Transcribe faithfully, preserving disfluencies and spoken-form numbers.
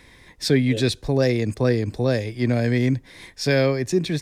So you yeah. just play and play and play, you know what I mean? So it's interesting.